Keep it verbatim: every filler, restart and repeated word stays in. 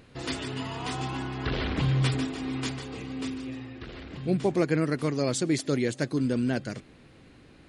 Un poble que no recorda la seva història està condemnat a